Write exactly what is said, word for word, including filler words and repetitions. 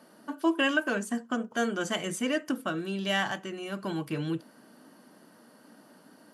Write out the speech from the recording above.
No puedo creer lo que me estás contando. O sea, ¿en serio tu familia ha tenido como que mucho